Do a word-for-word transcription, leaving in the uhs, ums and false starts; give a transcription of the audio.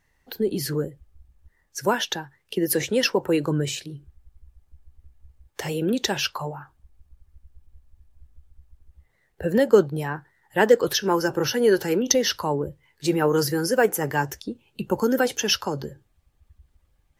smutny i zły, zwłaszcza kiedy coś nie szło po jego myśli. Tajemnicza szkoła. Pewnego dnia Radek otrzymał zaproszenie do tajemniczej szkoły, gdzie miał rozwiązywać zagadki i pokonywać przeszkody.